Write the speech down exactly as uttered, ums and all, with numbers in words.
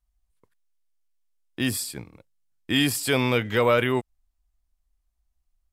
Истинно, истинно говорю,